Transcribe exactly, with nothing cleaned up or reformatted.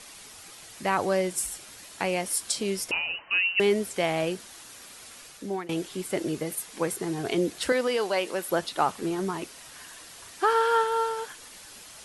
That was, I guess, Tuesday. Wednesday morning, he sent me this voice memo, and truly a weight was lifted off of me. I'm like, ah.